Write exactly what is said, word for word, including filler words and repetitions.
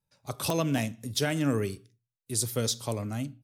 A column name, January is the first column name.